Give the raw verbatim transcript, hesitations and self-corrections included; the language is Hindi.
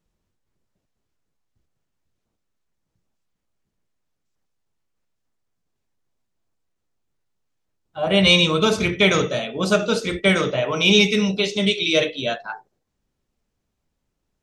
अरे नहीं नहीं, वो तो स्क्रिप्टेड होता है, वो सब तो स्क्रिप्टेड होता है, वो नील नितिन मुकेश ने भी क्लियर किया था।